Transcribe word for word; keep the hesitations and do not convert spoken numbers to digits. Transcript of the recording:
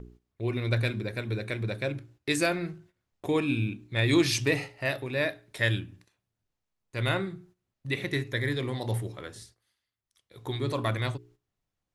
وقول انه ده كلب ده كلب ده كلب ده كلب، اذا كل ما يشبه هؤلاء كلب. تمام. دي حته التجريد اللي هم ضافوها بس. الكمبيوتر بعد ما ياخد